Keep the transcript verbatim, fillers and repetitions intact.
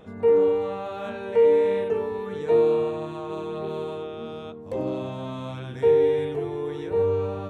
Alleluia, Alleluia.